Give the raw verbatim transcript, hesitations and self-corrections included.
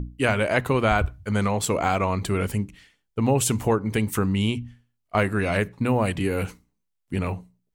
yeah, to echo that and then also add on to it, I think the most important thing for me, I agree. I had no idea, you know,